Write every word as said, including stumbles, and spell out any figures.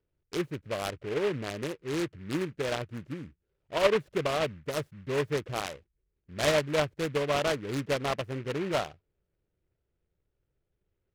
اس اتوار کو میں نے ایک میل تیراکی کی اور اس کے بعد دس ڈوسے کھائے۔ میں اگلے ہفتے دوبارہ یہی کرنا پسند کروں گا۔